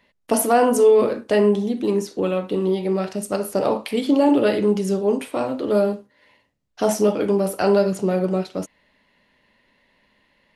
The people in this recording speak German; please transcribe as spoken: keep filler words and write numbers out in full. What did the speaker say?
Was war denn so dein Lieblingsurlaub, den du je gemacht hast? War das dann auch Griechenland oder eben diese Rundfahrt oder hast du noch irgendwas anderes mal gemacht, was